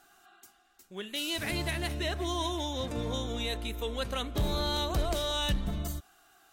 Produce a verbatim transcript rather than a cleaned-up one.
واللي بعيد على حبابه يا كيف فوت رمضان